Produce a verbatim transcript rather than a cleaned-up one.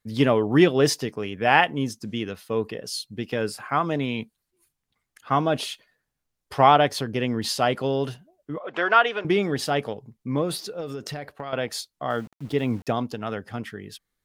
you know, realistically, that needs to be the focus, because how many, how much products are getting recycled? They're not even being recycled. Most of the tech products are getting dumped in other countries.